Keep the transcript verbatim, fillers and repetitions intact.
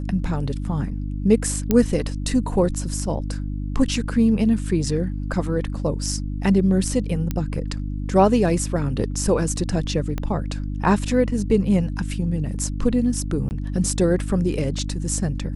and pound it fine. Mix with it two quarts of salt. Put your cream in a freezer, cover it close, and immerse it in the bucket. Draw the ice round it so as to touch every part. After it has been in a few minutes, put in a spoon and stir it from the edge to the center.